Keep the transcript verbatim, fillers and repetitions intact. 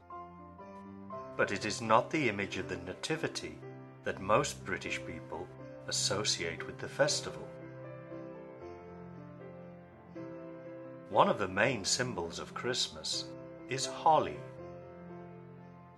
But it is not the image of the Nativity that most British people associate with the festival. One of the main symbols of Christmas is holly.